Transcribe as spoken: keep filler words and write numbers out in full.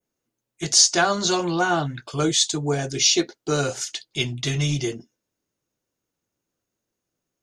It stands on land close to where the ship berthed in Dunedin.